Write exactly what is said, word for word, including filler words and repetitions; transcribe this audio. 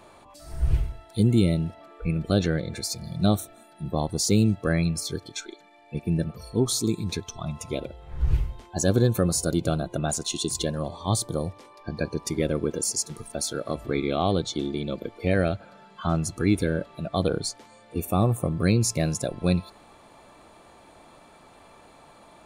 In the end, pain and pleasure, interestingly enough, involve the same brain circuitry, making them closely intertwined together. As evident from a study done at the Massachusetts General Hospital, conducted together with Assistant Professor of Radiology Lino Becerra, Hans Breither, and others, they found from brain scans that when